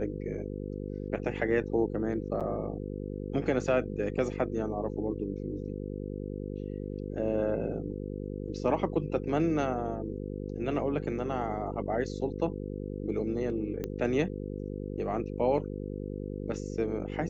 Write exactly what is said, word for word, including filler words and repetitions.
محتاج محتاج حاجات هو كمان، فممكن اساعد كذا حد يعني اعرفه برضو بالفلوس دي. آه، بصراحة كنت اتمنى ان انا اقول لك ان انا هبقى عايز سلطة بالامنية التانية، يبقى عندي باور، بس حاسس